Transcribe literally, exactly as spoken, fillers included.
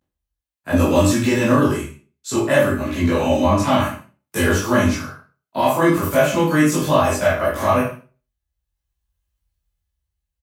And the ones who get in early, so everyone can go home on time. There's Grainger, offering professional-grade supplies backed by product.